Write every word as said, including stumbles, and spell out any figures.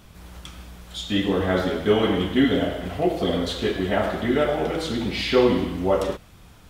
Stiegler has the ability to do that, and hopefully on this kit we have to do that a little bit so we can show you what